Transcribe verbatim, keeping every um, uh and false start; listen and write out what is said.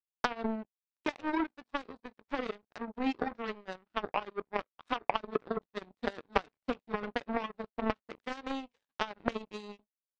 um, getting all of the titles of the players and reordering them how I would want, how I would order them to like take you on a bit more of a thematic journey, uh, maybe